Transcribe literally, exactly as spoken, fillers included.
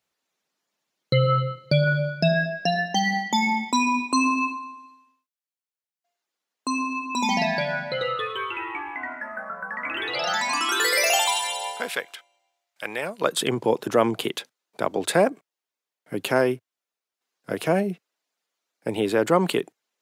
Perfect. And now let's import the drum kit. Double tap. OK. OK. And here's our drum kit.